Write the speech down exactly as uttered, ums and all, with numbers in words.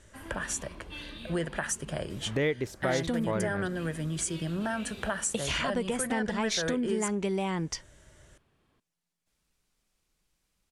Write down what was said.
plastic. We're the plastic age. And when you're down on the river and you see the amount of plastic. Ich habe gestern drei Stunden lang gelernt.